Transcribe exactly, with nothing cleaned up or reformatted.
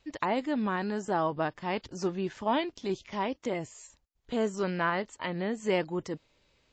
und allgemeine Sauberkeit sowie Freundlichkeit des Personals eine sehr gute